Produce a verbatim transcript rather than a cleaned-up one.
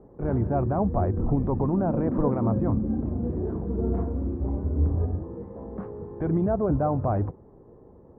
Realizar downpipe junto con una reprogramación. Terminado el downpipe,